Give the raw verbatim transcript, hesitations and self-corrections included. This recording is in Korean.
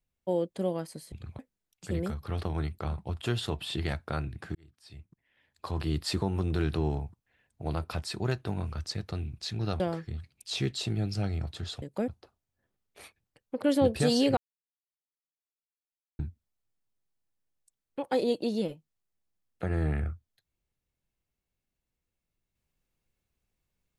어, 들어갔었을 걸? 그러니까 김이? 그러다 보니까 어쩔 수 없이 약간 그게 있지. 거기 직원분들도 워낙 같이 오랫동안 같이 했던 친구다 보니 진짜 그게 치우침 현상이 어쩔 수 없는 될걸? 것 같다. 그래서 근데 이제 이해가, 피아스를 어, 아, 이, 이게. 아니, 아니, 아니.